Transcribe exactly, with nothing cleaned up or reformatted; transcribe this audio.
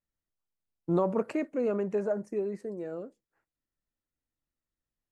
No, porque previamente han sido diseñados.